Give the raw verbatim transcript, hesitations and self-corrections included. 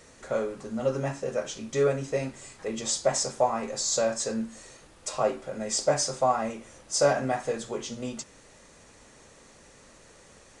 code, and none of the methods actually do anything. They just specify a certain type, and they specify certain methods which need